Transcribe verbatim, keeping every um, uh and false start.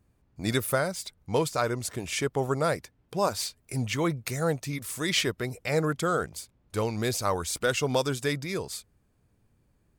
Need it fast? Most items can ship overnight. Plus, enjoy guaranteed free shipping and returns. Don't miss our special Mother's Day deals.